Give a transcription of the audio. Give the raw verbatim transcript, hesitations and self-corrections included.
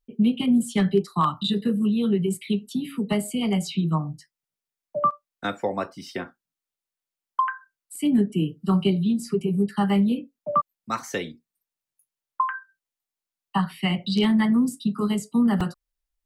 Mécanicien P trois. Je peux vous lire le descriptif ou passer à la suivante. Informaticien. C'est noté. Dans quelle ville souhaitez-vous travailler? Marseille. Parfait. J'ai une annonce qui correspond à votre